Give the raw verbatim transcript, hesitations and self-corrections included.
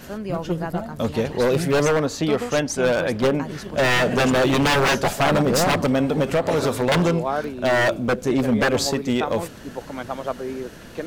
Okay, well, if you ever want to see your friends uh, again, uh, then uh, you know where to find them. It's not the metropolis of London, uh, but the even better city of